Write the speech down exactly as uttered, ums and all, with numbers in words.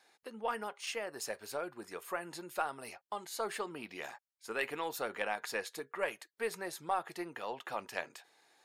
then why not share this episode with your friends and family on social media so they can also get access to great business marketing gold content.